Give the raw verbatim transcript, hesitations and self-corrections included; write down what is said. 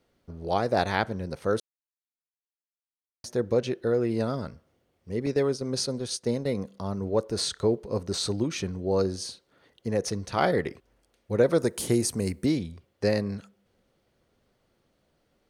why that happened in the first place. Their budget early on. Maybe there was a misunderstanding on what the scope of the solution was in its entirety. Whatever the case may be, then